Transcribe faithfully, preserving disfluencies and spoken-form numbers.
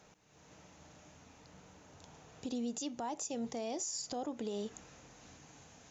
переведи бате мтс сто рублей